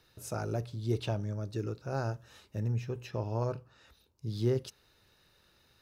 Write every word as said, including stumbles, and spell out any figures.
سرلک یک کمی اومد جلوتر، یعنی میشد چهار یک